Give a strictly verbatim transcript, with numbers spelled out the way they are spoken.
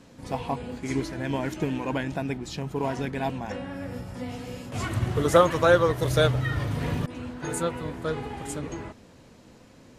صحة خير وسلامة، وعرفت من المرابع ان انت عندك بلايستيشن فور وعايز اجي العب معاك. كل سنة وانت طيب يا دكتور سامح. كل سنة وانت طيب يا دكتور سامح.